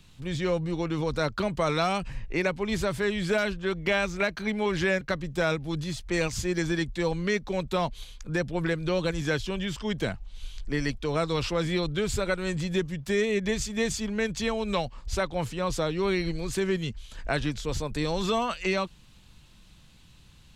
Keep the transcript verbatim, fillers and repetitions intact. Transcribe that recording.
Plusieurs bureaux de vote à Kampala et la police a fait usage de gaz lacrymogène capitale pour disperser les électeurs mécontents des problèmes d'organisation du scrutin. L'électorat doit choisir deux cent quatre-vingt-dix députés et décider s'il maintient ou non sa confiance à Yoweri Museveni, âgé de soixante et onze ans et en